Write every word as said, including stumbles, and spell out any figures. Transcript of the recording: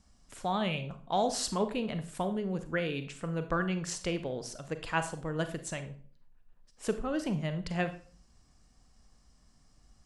flying, all smoking and foaming with rage from the burning stables of the Castle Berlifitzing, supposing him to have